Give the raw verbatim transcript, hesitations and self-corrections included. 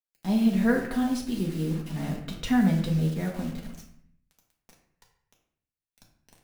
I had heard Connie speak of you, and I determined to make your acquaintance.